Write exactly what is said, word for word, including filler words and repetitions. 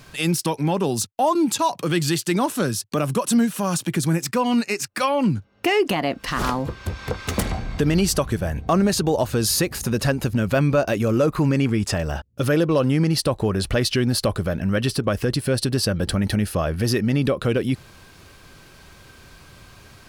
in-stock models, on top of existing offers. But I've got to move fast because when it's gone, it's gone. Go get it, pal. The Mini Stock Event. Unmissable offers sixth to the tenth of November at your local Mini retailer. Available on new Mini stock orders placed during the stock event and registered by thirty-first of December twenty twenty-five. Visit mini dot co dot U K.